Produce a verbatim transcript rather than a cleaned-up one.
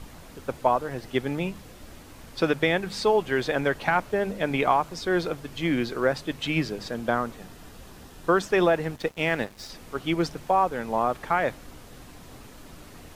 that the Father has given me?" So the band of soldiers and their captain and the officers of the Jews arrested Jesus and bound him. First they led him to Annas, for he was the father-in-law of Caiaphas.